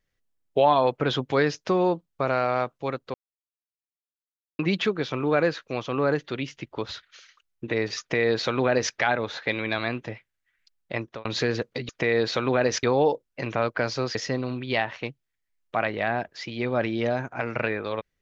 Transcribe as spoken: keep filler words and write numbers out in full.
Wow, presupuesto para Puerto Han dicho que son lugares, como son lugares turísticos, de este, son lugares caros, genuinamente. Entonces, este, son lugares que yo, en dado caso, si es en un viaje para allá, sí llevaría alrededor.